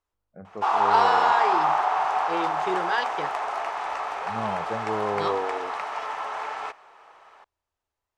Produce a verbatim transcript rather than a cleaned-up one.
Entonces... ¡Ay! ¿En Firomagia? No, tengo... ¿No?